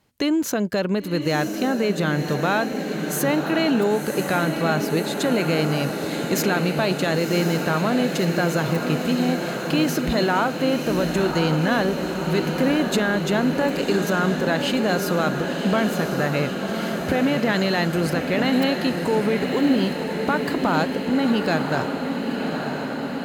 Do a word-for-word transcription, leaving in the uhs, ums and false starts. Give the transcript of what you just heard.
ਤਿੰਨ ਸੰਕਰਮਿਤ ਵਿਦਿਆਰਥੀਆਂ ਦੇ ਜਾਣ ਤੋਂ ਬਾਅਦ ਸੈਂਕੜੇ ਲੋਕ ਇਕਾਂਤਵਾਸ ਵਿੱਚ ਚਲੇ ਗਏ ਨੇ। ਇਸਲਾਮੀ ਭਾਈਚਾਰੇ ਦੇ ਨੇਤਾਵਾਂ ਨੇ ਚਿੰਤਾ ਜ਼ਾਹਿਰ ਕੀਤੀ ਹੈ ਕਿ ਇਸ ਫੈਲਾਅ 'ਤੇ ਤਵੱਜੋ ਦੇਣ ਨਾਲ ਵਿਤਕਰੇ ਜਾਂ ਜਨਤਕ ਇਲਜ਼ਾਮ ਤਰਾਸ਼ੀ ਦਾ ਸਬੱਬ ਬਣ ਸਕਦਾ ਹੈ। ਪ੍ਰੀਮੀਅਰ ਡੈਨੀਅਲ ਐਂਡਰੂਜ਼ ਦਾ ਕਹਿਣਾ ਹੈ ਕਿ ਕੋਵਿਡ ਉੱਨੀ ਪੱਖਪਾਤ ਨਹੀਂ ਕਰਦਾ।